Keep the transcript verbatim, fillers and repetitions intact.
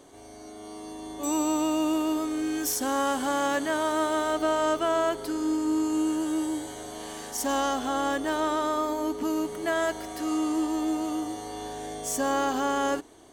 Sahana vavatu, Sahana bhuknaktu, Sahana